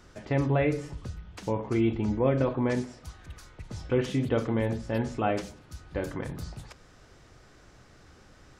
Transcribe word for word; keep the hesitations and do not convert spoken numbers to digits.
templates for creating Word documents, spreadsheet documents, and slide documents.